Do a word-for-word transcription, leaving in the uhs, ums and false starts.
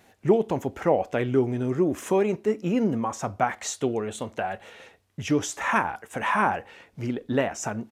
Låt dem få prata i lugn och ro. För inte in massa backstory och sånt där just här. För här vill läsaren